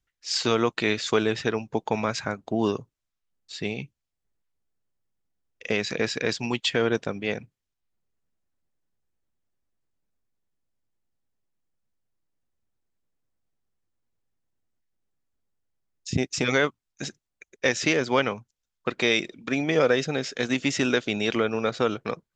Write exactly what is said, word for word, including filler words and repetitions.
solo que suele ser un poco más agudo, ¿sí? Es, es, es muy chévere también. Sí, sino que es- eh, sí es bueno, porque Bring Me Horizon es, es difícil definirlo en una sola, ¿no?